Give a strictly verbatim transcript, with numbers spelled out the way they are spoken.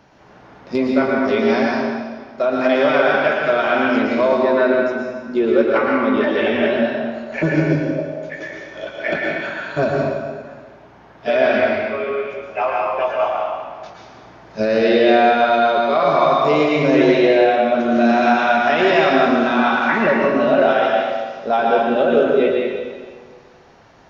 Thiên tâm thiện ác, tên hay quá, chắc là ăn mì khô cho nên vừa có tâm mà vừa thiện nữa. Thì có họ thiên thì mình thấy mình thắng được một nửa rồi, là được nửa được gì?